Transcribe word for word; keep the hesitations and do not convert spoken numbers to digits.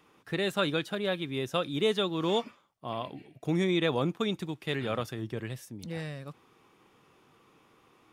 그래서 이걸 처리하기 위해서 이례적으로 어, 공휴일에 원포인트 국회를 열어서 의결을 했습니다. 예,